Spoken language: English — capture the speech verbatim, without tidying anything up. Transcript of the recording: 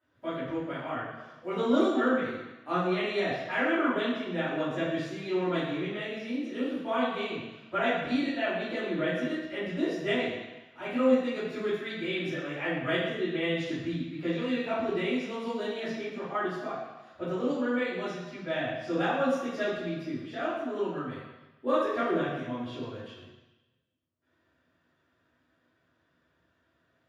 Fucking broke my heart. Or The Little Mermaid on the N E S. I remember renting that once after seeing it in one of my gaming magazines, and it was a fine game. But I beat it that weekend we rented it, and to this day, I can only think of two or three games that like I rented and managed to beat, because you only had a couple of days, and those old N E S games were hard as fuck. But The Little Mermaid wasn't too bad, so that one sticks out to me too. Shout out to The Little Mermaid. We'll have to cover that game on the show eventually.